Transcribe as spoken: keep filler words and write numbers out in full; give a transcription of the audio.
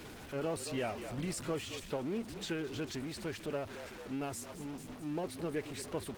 Rosja w bliskość to mit, czy rzeczywistość, która nas mocno w jakiś sposób